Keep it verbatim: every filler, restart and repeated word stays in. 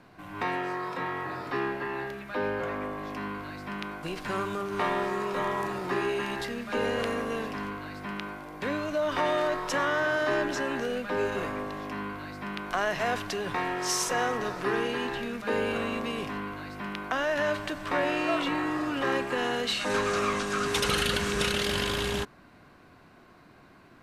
We've come a long, long way together, through the hard times and the good. I have to celebrate you, baby. I have to praise you like I should.